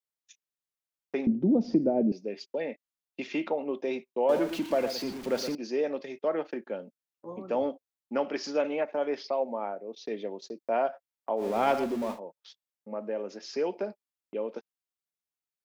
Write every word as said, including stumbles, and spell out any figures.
Tem duas cidades da Espanha que ficam no território que, por assim, por assim dizer, é no território africano. Então, não precisa nem atravessar o mar, ou seja, você está ao lado do Marrocos. Uma delas é Ceuta e a outra